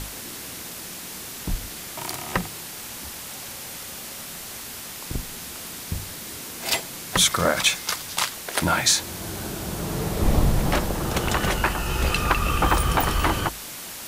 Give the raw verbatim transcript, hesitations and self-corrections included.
Scratch. Nice.